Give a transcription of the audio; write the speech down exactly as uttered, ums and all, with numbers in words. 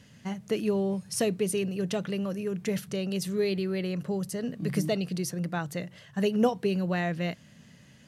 that you're so busy and that you're juggling or that you're drifting is really, really important, because mm-hmm. then you can do something about it. I think not being aware of it